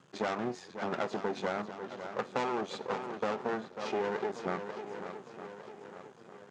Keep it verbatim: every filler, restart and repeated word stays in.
Janis and Azerbaijan are followers of Belper Shia Islam.